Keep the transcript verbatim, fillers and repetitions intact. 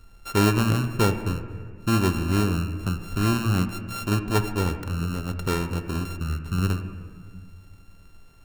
Sullivan and Shelton, he was reeling from three nights sleepless life in the military revolutionary committee.